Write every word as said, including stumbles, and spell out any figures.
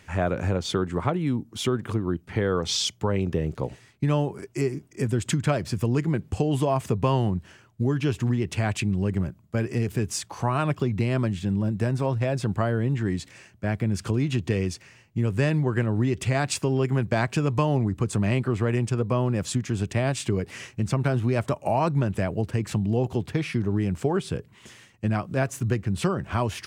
had a, had a surgery. How do you surgically repair a sprained ankle? You know, it, if there's two types. If the ligament pulls off the bone, we're just reattaching the ligament. But if it's chronically damaged, and Denzel had some prior injuries back in his collegiate days, you know, then we're going to reattach the ligament back to the bone. We put some anchors right into the bone, have sutures attached to it. And sometimes we have to augment that. We'll take some local tissue to reinforce it. And now that's the big concern. How